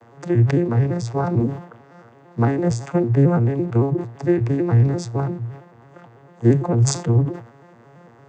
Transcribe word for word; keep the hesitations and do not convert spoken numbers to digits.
three b minus one minus twenty-one into three b minus one equals to